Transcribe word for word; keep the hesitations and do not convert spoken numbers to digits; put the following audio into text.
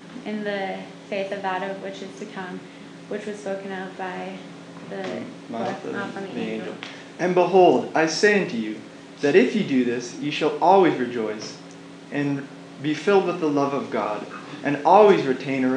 in the faith of that of which is to come, which was spoken of by the mouth of the, the angel. And behold, I say unto you, that if ye do this, ye shall always rejoice, and be filled with the love of God, and always retain a